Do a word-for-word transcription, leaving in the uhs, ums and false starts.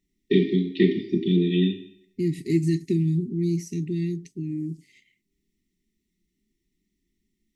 quelque, quelque part derrière. Eff- Exactement, oui, ça doit être. euh,